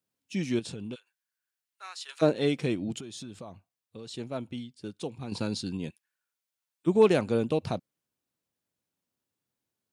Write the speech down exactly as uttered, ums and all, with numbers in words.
拒绝承认。那嫌犯 A 可以无罪释放，而嫌犯 B 则重判三十年。如果两个人都坦